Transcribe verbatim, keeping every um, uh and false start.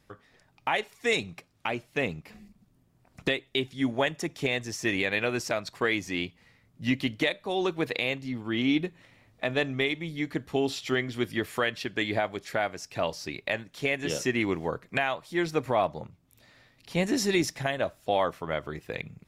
I think, I think that if you went to Kansas City, and I know this sounds crazy, you could get Golic with Andy Reid, and then maybe you could pull strings with your friendship that you have with Travis Kelce, and Kansas yeah. City would work. Now, here's the problem. Kansas City's kind of far from everything.